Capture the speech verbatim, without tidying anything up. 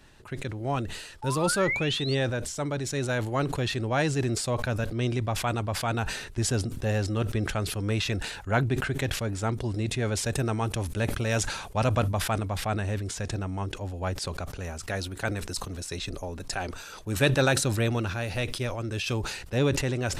Cricket one. There's also a question here that somebody says, I have one question. Why is it in soccer that mainly Bafana Bafana, this has, there has not been transformation? Rugby, cricket, for example, need to have a certain amount of black players. What about Bafana Bafana having certain amount of white soccer players? Guys, we can't have this conversation all the time. We've had the likes of Raymond Hayek here on the show. They were telling us